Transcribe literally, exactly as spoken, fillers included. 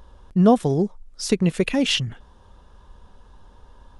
Novel signification.